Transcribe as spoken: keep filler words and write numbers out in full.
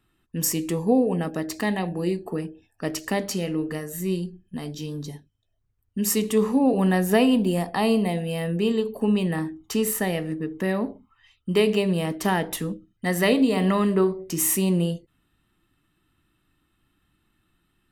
Msitu huu unapatikana Buikwe katikati ya Lugazi na Jinja. Msitu huu una zaidi ya aina mia mbili kumi na tisa ya vipepeo, ndege mia tatu na zaidi ya nondo tisini.